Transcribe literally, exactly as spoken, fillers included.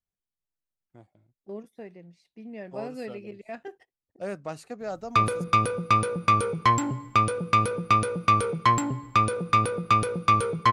Hı hı. Doğru söylemiş. Bilmiyorum. Bana Doğru da öyle söylemiş. geliyor. Evet, başka bir adam olsa.